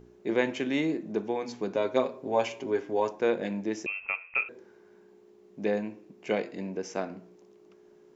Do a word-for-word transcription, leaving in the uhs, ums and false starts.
Eventually, the bones were dug out, washed with water and disinfected, then dried in the sun.